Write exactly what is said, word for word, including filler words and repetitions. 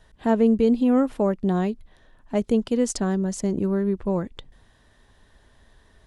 Having been here a fortnight, I think it is time I sent you a report.